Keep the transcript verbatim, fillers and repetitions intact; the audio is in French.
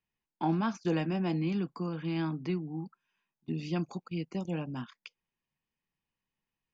En mars de la même année, le Coréen Daewoo devient propriétaire de la marque.